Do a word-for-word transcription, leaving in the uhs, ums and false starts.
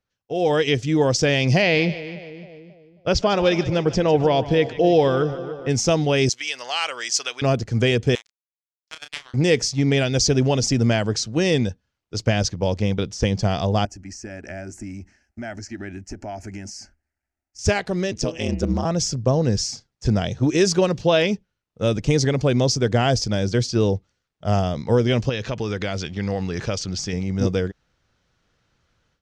Or if you are saying, hey, let's find a way to get the number ten overall pick, or in some ways be in the lottery so that we don't have to convey a pick. Knicks, you may not necessarily want to see the Mavericks win this basketball game, but at the same time, a lot to be said as the Mavericks get ready to tip off against Sacramento and Domantas Sabonis tonight, who is going to play. Uh, the Kings are going to play most of their guys tonight as they're still, um, or they're going to play a couple of their guys that you're normally accustomed to seeing, even though they're